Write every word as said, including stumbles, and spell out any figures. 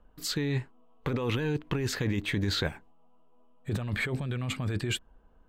продолжают происходить чудеса. Ήταν ο πιο κοντινός μαθητής